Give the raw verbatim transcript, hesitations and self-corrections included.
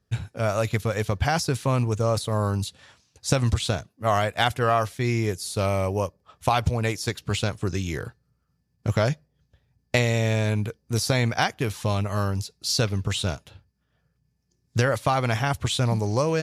Uh, like if a, if a passive fund with us earns seven percent, all right, after our fee, it's uh, what, five point eight six percent for the year. Okay. And the same active fund earns seven percent. They're at five and a half percent on the low